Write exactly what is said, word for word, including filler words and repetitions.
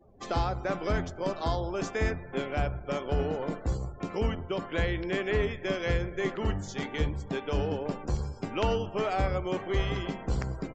Staat Den Brugstrot alles dit de rep en roer. Groeit op klein in iedereen, die goed zich inste door. Lol voor arm of vrij.